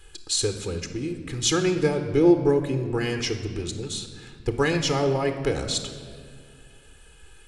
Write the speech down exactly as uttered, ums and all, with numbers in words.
Said Fledgeby, "Concerning that bill-broking branch of the business, the branch I like best."